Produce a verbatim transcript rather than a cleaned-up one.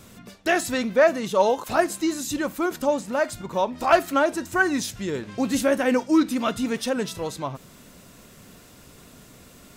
Deswegen werde ich auch, falls dieses Video fünftausend Likes bekommt, Five Nights at Freddy's spielen. Und ich werde eine ultimative Challenge draus machen.